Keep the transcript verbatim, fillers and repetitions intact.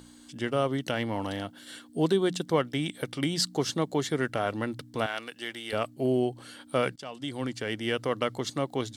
ਜਿਹੜਾ ਵੀ ਟਾਈਮ ਆਉਣਾ ਆ ਉਹਦੇ ਵਿੱਚ ਤੁਹਾਡੀ ਐਟਲੀਸਟ ਕੁਛ ਨਾ ਕੁਛ ਰਿਟਾਇਰਮੈਂਟ ਪਲਾਨ ਜਿਹੜੀ ਆ ਉਹ ਚੱਲਦੀ ਹੋਣੀ ਚਾਹੀਦੀ ਆ। ਤੁਹਾਡਾ ਕੁਛ ਨਾ ਕੁਛ